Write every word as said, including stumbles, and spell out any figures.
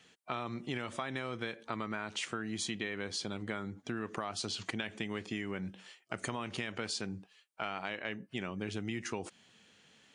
Um, you know, if I know that I'm a match for U C Davis and I've gone through a process of connecting with you and I've come on campus and uh, I, I, you know, there's a mutual